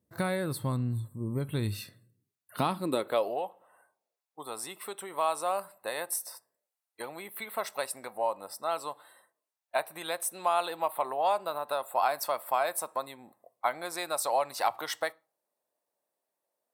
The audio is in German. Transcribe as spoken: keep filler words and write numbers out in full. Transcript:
geil, das war ein wirklich krachender K O. Guter Sieg für Tuivasa, der jetzt irgendwie vielversprechend geworden ist. Ne? Also er hatte die letzten Male immer verloren, dann hat er vor ein, zwei Fights, hat man ihm angesehen, dass er ordentlich abgespeckt